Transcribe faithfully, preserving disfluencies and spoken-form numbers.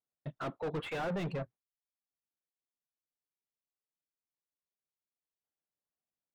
आपको कुछ याद है क्या?